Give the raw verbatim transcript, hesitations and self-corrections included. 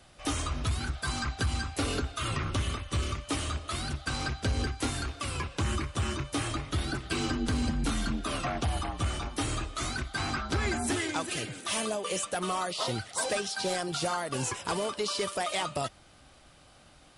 Okay, hello, it's the Martian, Space Jam Jordans. I want this shit forever.